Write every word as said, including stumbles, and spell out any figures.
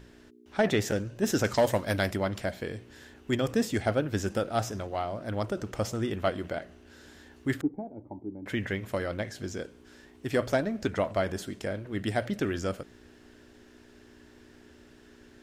Hi Jason, this is a call from N ninety-one Cafe. We noticed you haven't visited us in a while and wanted to personally invite you back. We've prepared a complimentary drink for your next visit. If you're planning to drop by this weekend, we'd be happy to reserve a